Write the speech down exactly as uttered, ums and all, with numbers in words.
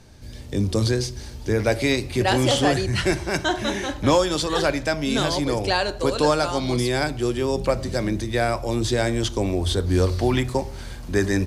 Entonces, de verdad que, que Gracias, fue un sueño. Sarita. No, y no solo Sarita, mi hija, no, sino pues claro, fue toda la comunidad. Yo llevo prácticamente ya once años como servidor público, desde